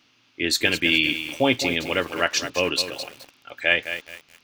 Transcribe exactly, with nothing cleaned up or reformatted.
is going to be pointing in whatever direction the boat is going. Okay?